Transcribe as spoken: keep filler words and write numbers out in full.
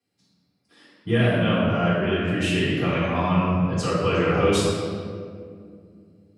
Yeah, no, I really appreciate you coming on. It's our pleasure to host.